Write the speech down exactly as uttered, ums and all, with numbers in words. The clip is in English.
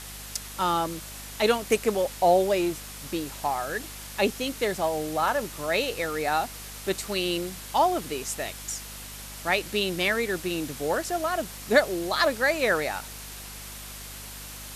Um, I don't think it will always be hard. I think there's a lot of gray area between all of these things, right? Being married or being divorced, a lot of, there's a lot of gray area.